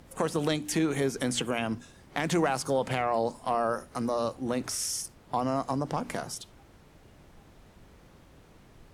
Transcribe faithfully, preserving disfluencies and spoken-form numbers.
Of course, the link to his Instagram and to Rascal Apparel are on the links on, a, on the podcast.